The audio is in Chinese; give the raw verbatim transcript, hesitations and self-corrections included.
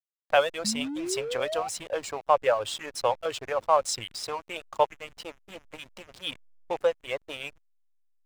台湾流行疫情指挥中心二十五号表示，从二十六号起修订 COVID 十九 病例定义，不分年龄、